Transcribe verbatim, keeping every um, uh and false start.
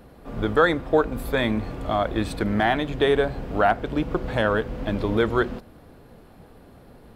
The very important thing uh, is to manage data, rapidly prepare it, and deliver it